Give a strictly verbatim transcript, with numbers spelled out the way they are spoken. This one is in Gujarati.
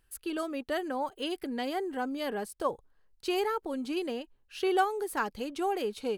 કિલોમીટરનો એક નયનરમ્ય રસ્તો ચેરાપુંજીને શિલોંગ સાથે જોડે છે.